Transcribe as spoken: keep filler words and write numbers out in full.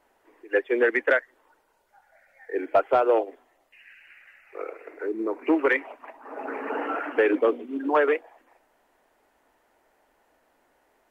conciliación de arbitraje. El pasado, uh, en octubre del dos mil nueve,